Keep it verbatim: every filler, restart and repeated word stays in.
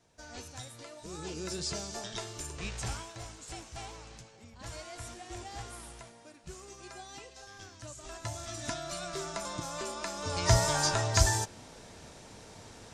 bersama di dalam sofa. Aderes Brothers Iboy coba